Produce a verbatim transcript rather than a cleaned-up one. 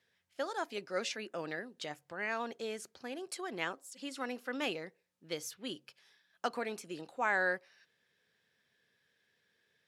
Philadelphia grocery owner Jeff Brown is planning to announce he's running for mayor this week. According to the Inquirer,